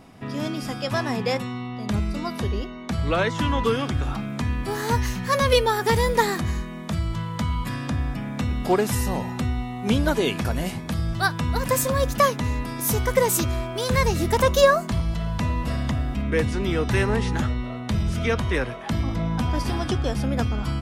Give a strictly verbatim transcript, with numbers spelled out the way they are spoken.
急に叫ばないでって夏祭り？来週の土曜日か。わあ、花火も上がるんだ。これさ、みんなで行かね？わ、私も行きたい。せっかくだしみんなで浴衣着よう。別に予定ないしな。付き合ってやる。あ、私も塾休みだから。